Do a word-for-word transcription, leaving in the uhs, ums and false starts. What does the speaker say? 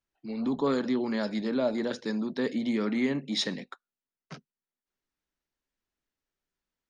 Munduko erdigunea direla adierazten dute hiri horien izenek.